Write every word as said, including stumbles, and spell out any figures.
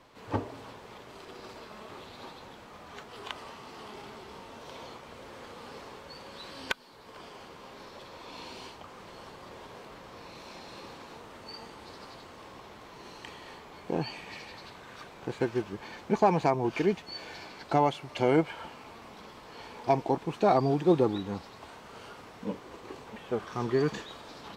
ახლა ამას ამოვჭრით, გავასუფთავებ ამ კორპუსს და ამოვუდგავ დაბლიდან. ამგერად